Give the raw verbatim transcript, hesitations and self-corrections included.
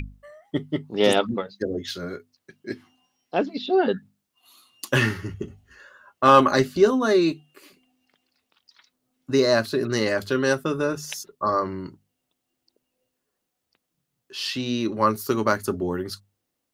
Yeah, of course. Like shit. As he should. um, I feel like the after in the aftermath of this, um, she wants to go back to boarding school.